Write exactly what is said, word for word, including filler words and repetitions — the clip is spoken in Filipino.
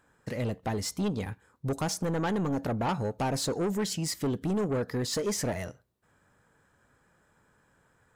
Israel at Palestina, bukas na naman ang mga trabaho para sa overseas Filipino workers sa Israel.